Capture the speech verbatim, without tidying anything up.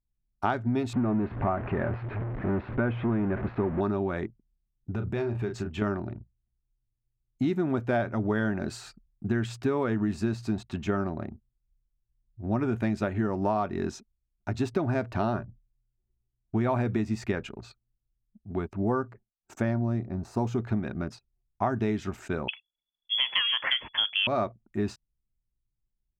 I've mentioned on this podcast, and especially in episode one oh eight, the benefits of journaling. Even with that awareness, there's still a resistance to journaling. One of the things I hear a lot is, I just don't have time. We all have busy schedules. With work, family, and social commitments, our days are filled. Up is